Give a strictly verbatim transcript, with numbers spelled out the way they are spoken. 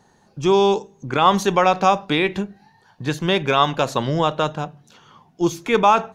जो ग्राम से बड़ा था पेठ, जिसमें ग्राम का समूह आता था। उसके बाद